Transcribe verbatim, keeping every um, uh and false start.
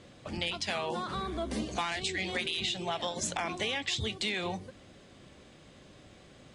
NATO monitoring radiation levels. Um, they actually do